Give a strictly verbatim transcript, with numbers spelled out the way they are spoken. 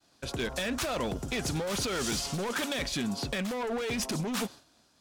And Tuttle, it's more service, more connections, and more ways to move